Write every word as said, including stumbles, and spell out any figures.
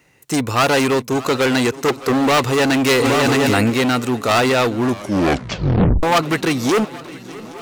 ಭಾರ ಇರೋ ತೂಕಗಳನ್ನ ಎತ್ತೋಕ್ ತುಂಬಾ ಭಯ ನಂಗೆ. ನಂಗೇನಾದ್ರೂ ಗಾಯ ಉಳುಕು ನೋವಾಗ್ಬಿಟ್ರೆ ಏನ್